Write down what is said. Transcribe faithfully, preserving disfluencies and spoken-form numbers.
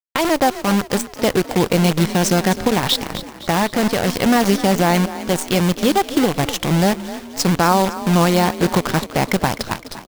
Einer davon ist der Öko-Energieversorger Polarstern. Da könnt ihr euch immer sicher sein, dass ihr mit jeder Kilowattstunde zum Bau neuer Ökokraftwerke beitragt.